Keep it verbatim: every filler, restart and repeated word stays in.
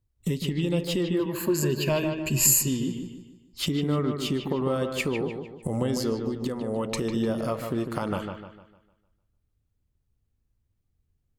Ekibiina ky'ebyobufuzi ekya U P C kirina olukiiko lwakyo omwezi ogujja mu wooteeri ya Africana.